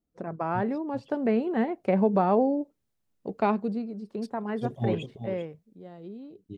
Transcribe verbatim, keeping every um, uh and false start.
trabalho, mas também, né, quer roubar o, o cargo de, de quem está mais à O posto. frente. É, e aí